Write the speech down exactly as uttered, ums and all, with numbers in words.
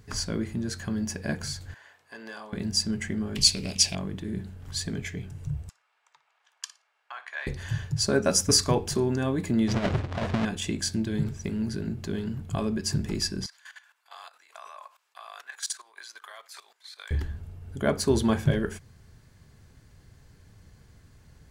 So we can just come into X, and now we're in symmetry mode, so that's how we do symmetry. Okay, so that's the sculpt tool. Now we can use that for popping out cheeks and doing things and doing other bits and pieces. Uh, the other uh, next tool is the grab tool. So the grab tool is my favorite.